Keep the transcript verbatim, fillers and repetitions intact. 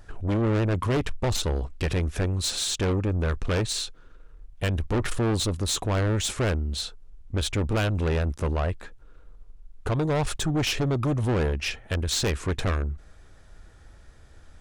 We were in a great bustle, getting things stowed in their place, and boatfuls of the squire's friends, Mister Blandly and the like, coming off to wish him a good voyage and a safe return.